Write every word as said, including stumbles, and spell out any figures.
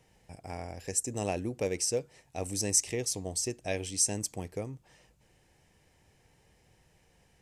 à rester dans la loupe avec ça, à vous inscrire sur mon site r j sands point com.